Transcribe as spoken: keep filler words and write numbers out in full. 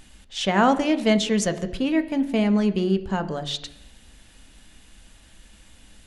Shall the adventures of the Peterkin family be published?